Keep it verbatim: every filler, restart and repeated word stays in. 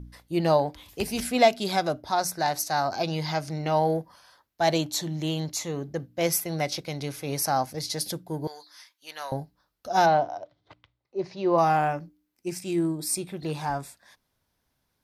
You know, if you feel like you have a past lifestyle and you have nobody to lean to, the best thing that you can do for yourself is just to Google, you know, uh, if you are, if you secretly have